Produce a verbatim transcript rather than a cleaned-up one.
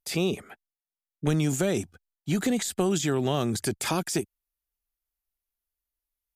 team. When you vape, you can expose your lungs to toxic